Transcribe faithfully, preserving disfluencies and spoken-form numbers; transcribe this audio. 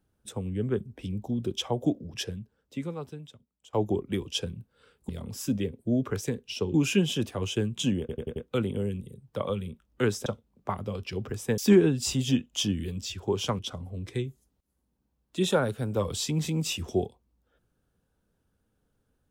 从原本评估的超过五成提高到增长超过六成，扬 百分之四点五五 收入顺势调升，至元二零二二年到二零二三涨 百分之八到九。 四月二十七日智原期货上长红 K。 接下来看到新兴期货，